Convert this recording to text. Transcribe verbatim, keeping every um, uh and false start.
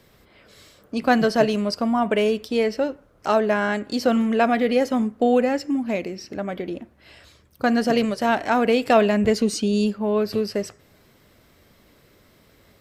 Y cuando salimos como a break y eso, hablan, y son, la mayoría son puras mujeres, la mayoría. Cuando salimos a, a break hablan de sus hijos, sus